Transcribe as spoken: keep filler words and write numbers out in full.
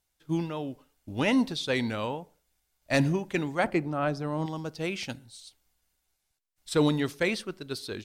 who know when to say no, and who can recognize their own limitations. So when you're faced with the decision